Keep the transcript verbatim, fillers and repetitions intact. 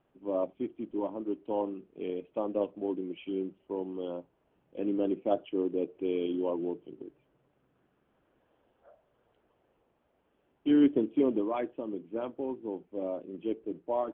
uh, fifty to one hundred ton uh, standard molding machines from uh, any manufacturer that uh, you are working with. Here you can see on the right some examples of uh, injected parts